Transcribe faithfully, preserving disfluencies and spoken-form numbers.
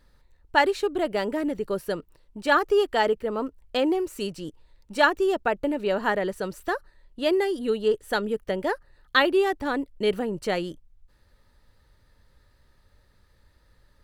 పరిశుభ్ర గంగానది కోసం జాతీయ కార్యక్రమం ఎన్ఎంసీజీ, జాతీయ పట్టణ వ్యవహారాల సంస్థ ఎన్ఐయూఏ సంయుక్తంగా ఐడియాథాన్ నిర్వహించాయి.